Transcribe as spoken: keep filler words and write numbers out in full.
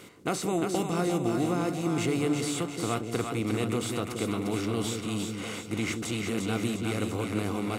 Na svou obhajobu uvádím, že jen sotva trpím nedostatkem možností, když přijde na výběr vhodného materiálu.